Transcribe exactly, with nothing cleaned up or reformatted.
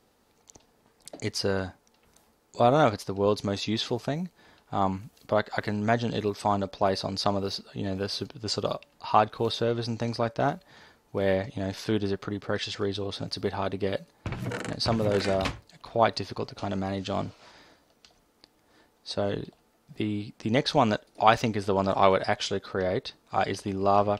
it's a, well, I don't know if it's the world's most useful thing, um, but I, I can imagine it'll find a place on some of the, you know, the, the sort of hardcore servers and things like that, where, you know, food is a pretty precious resource and it's a bit hard to get. You know, some of those are quite difficult to kind of manage on. So the the next one that I think is the one that I would actually create uh, is the lava